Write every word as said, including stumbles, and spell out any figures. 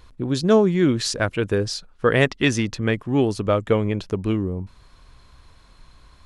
It was no use, after this, for Aunt Izzie to make rules about going into the Blue Room.